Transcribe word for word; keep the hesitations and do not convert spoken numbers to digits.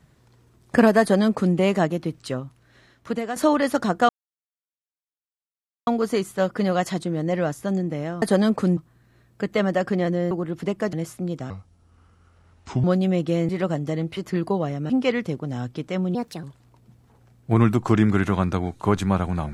그러다 저는 군대에 가게 됐죠. 부대가 서울에서 가까운 곳에 있어 그녀가 자주 면회를 왔었는데요. 저는 군 그때마다 그녀는 요구를 부대까지 했습니다. 부모님에겐 그리러 간다는 피 들고 와야만 핑계를 대고 나왔기 때문이었죠. 오늘도 그림 그리러 간다고 거짓말하고 나온